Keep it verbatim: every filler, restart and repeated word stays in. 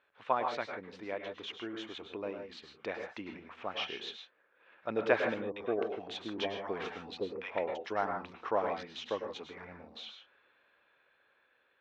For five seconds the edge of the spruce was ablaze in death-dealing flashes, and the deafening report of the two rifles from the silver pulse drowned the cries and struggles of the animals.